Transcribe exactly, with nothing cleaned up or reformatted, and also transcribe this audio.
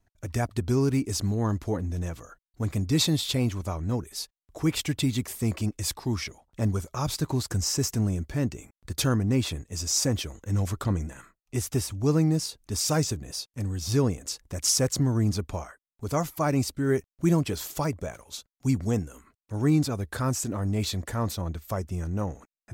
Adaptability is more important than ever. When conditions change without notice, quick strategic thinking is crucial. And with obstacles consistently impending, determination is essential in overcoming them. It's this willingness, decisiveness, and resilience that sets Marines apart. With our fighting spirit, we don't just fight battles, we win them. Marines are the constant our nation counts on to fight the unknown. And